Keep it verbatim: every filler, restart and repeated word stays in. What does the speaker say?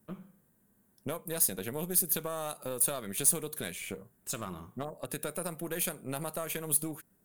No jasně, takže mohl by si třeba, co já vím, že se ho dotkneš, jo? Třeba no. No a ty tam půjdeš a nahmatáš jenom vzduch.